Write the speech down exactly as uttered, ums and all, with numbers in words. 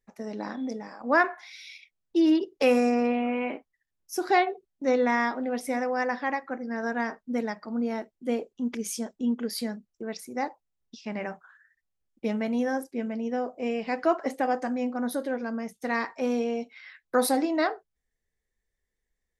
parte de la, de la U A M, y eh, Sugel, de la Universidad de Guadalajara, coordinadora de la comunidad de inclusión, inclusión diversidad y género. Bienvenidos, bienvenido eh, Jacob. Estaba también con nosotros la maestra eh, Rosalina,